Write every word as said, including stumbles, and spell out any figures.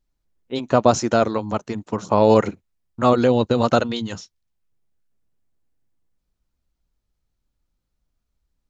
Incapacitarlos, Martín, por favor. No hablemos de matar niños.